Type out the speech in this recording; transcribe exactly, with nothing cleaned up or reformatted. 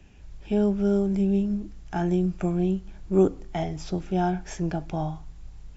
Hillview Living Allanbrooke Road and Sofitel Singapore